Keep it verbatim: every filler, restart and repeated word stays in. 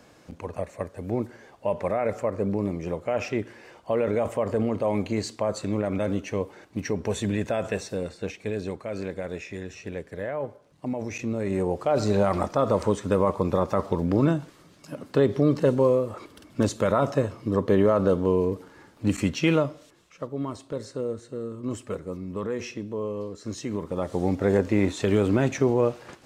Un portar foarte bun, o apărare foarte bună, mijlocașii au alergat foarte mult, au închis spații, nu le-am dat nicio, nicio posibilitate să, să-și creeze ocaziile care și, și le creau. Am avut și noi ocazii, le-am ratat, au fost câteva contraatacuri bune. Trei puncte bă, nesperate, într-o perioadă bă, dificilă. Și acum sper să, să, nu sper, că îmi doresc și bă, sunt sigur că dacă vom pregăti serios meciul, bă,